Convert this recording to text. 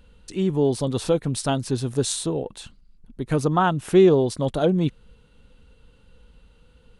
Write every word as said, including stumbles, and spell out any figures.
evils under circumstances of this sort, because a man feels not only